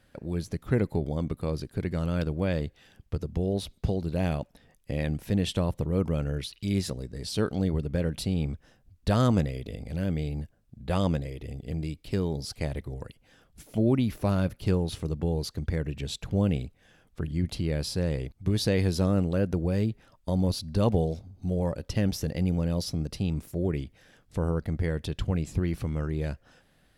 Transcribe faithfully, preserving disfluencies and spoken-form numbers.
was the critical one because it could have gone either way, but the Bulls pulled it out and finished off the Roadrunners easily. They certainly were the better team, dominating, and I mean dominating, in the kills category. forty-five kills for the Bulls compared to just twenty for U T S A. Bousseh Hazan led the way, almost double more attempts than anyone else on the team, forty for her compared to twenty-three for Maria